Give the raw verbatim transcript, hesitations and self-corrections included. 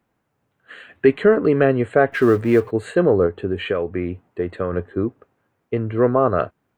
They currently manufacture a vehicle similar to the Shelby Daytona Coupe in Dromana.